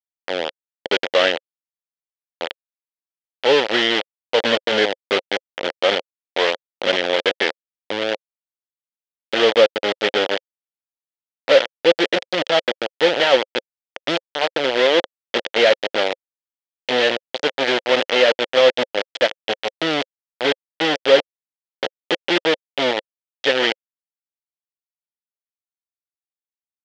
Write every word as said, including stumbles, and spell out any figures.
generate